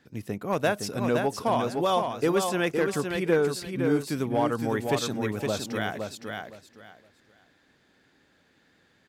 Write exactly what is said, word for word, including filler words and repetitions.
And you think, oh, that's think, a, oh, noble that's a noble well, cause. Well, it was well, to make their torpedoes, torpedoes move through the water more efficiently, with, efficiently with less drag. Less drag.